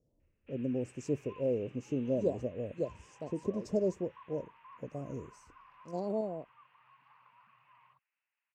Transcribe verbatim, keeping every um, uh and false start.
in the more specific area of machine learning, yeah. is that right? Yes, that's So could right. you tell us what, what, what that is? Uh,